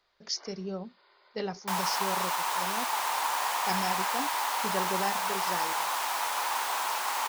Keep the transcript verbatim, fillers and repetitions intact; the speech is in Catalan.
exterior de la Fundació Rockefeller d'Amèrica i del Govern del Zaire.